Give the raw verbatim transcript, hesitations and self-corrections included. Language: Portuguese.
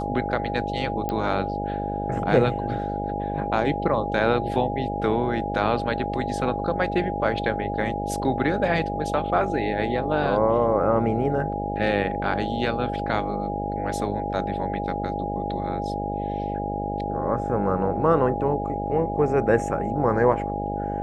descobriu que a menina tinha engodo raso. Aí ela. Aí pronto, ela vomitou e tal, mas depois disso ela nunca mais teve paz também, que a gente descobriu, né? A gente começou a fazer. Aí ela. Oh, é uma menina? É, aí ela ficava com essa vontade de vomitar por causa do engodo raso. Nossa, mano. Mano, então uma coisa dessa aí, mano, eu acho.